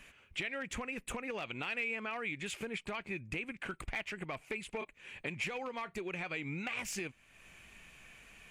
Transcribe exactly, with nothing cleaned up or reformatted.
January twentieth, twenty eleven, nine a.m. hour. You just finished talking to David Kirkpatrick about Facebook, and Joe remarked it would have a massive